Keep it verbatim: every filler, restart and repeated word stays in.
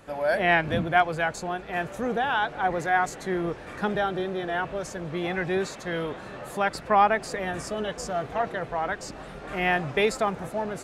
And it, that was excellent. And through that, I was asked to come down to Indianapolis and be introduced to Flex products and Sonex uh, car care products. And based on performance